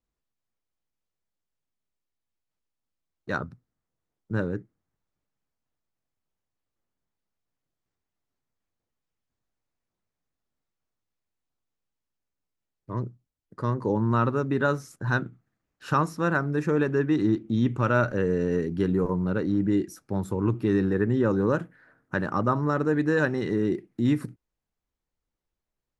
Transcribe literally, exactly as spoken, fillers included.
Ya evet. Kan- Kanka onlarda biraz hem şans var hem de şöyle de bir i- iyi para e, geliyor onlara. İyi bir sponsorluk gelirlerini iyi alıyorlar. Hani adamlarda bir de hani e, iyi